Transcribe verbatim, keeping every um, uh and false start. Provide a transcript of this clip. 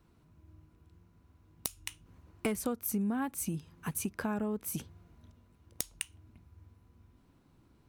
Èso tìmáàtì àti kárọ́ọ̀tì.